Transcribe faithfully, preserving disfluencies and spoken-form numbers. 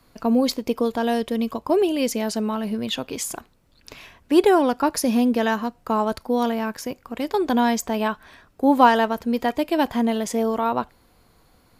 joka muistitikulta löytyi, niin koko miliisiasema oli hyvin shokissa. Videolla kaksi henkilöä hakkaavat kuoliaaksi koritonta naista ja kuvailevat, mitä tekevät hänelle seuraavaksi.